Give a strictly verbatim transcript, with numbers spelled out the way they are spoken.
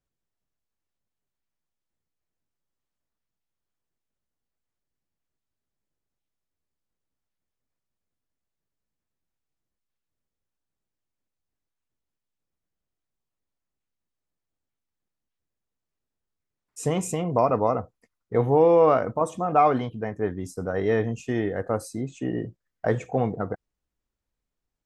Sim, sim, bora, bora. Eu vou, eu posso te mandar o link da entrevista, daí a gente, aí tu assiste, aí a gente com-